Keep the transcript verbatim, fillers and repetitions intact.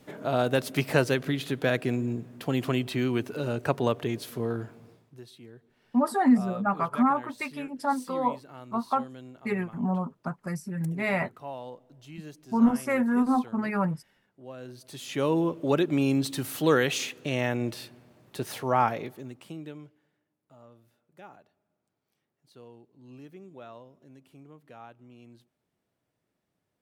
Uh, that's because I preached it back in twenty twenty-two with a couple updates for this year. 面白いんですよ。なんか科学的にちゃんと分かってるものだったりするんで、この成分はこのように。was to show what it means to flourish and to thrive in the kingdom of God. So living well in the kingdom of God means